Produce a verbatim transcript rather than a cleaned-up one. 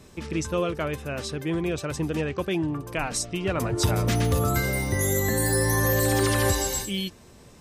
Cristóbal Cabezas, bienvenidos a la sintonía de COPE en Castilla-La Mancha. Y